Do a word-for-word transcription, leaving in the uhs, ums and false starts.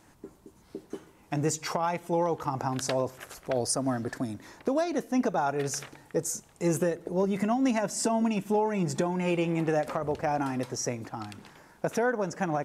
And this trifluoro compound falls somewhere in between. The way to think about it is, it's, is that, well, you can only have so many fluorines donating into that carbocation at the same time. A third one's kind of like